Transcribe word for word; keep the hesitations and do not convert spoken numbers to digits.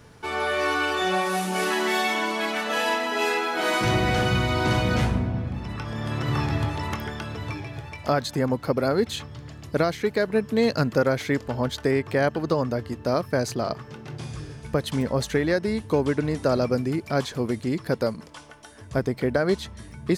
ਅੱਜ ਦੀਆਂ ਮੁੱਖ ਖਬਰਾਂ ਵਿੱਚ ਰਾਸ਼ਟਰੀ ਕੈਬਨਿਟ ਨੇ ਅੰਤਰਰਾਸ਼ਟਰੀ ਪਹੁੰਚ ਤੇ ਕੈਪ ਵਧਾਉਣ ਦਾ ਕੀਤਾ ਫੈਸਲਾ। ਪੱਛਮੀ ਆਸਟ੍ਰੇਲੀਆ ਦੀ ਕੋਵਿਡ ਉੱਨੀ ਤਾਲਾਬੰਦੀ ਅੱਜ ਹੋਵੇਗੀ ਖਤਮ। ਅਤੇ ਖੇਡਾਂ ਵਿੱਚ ਇਸ